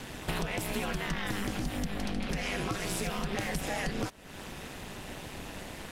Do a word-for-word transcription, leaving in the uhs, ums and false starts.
Cuestionar premoniciones del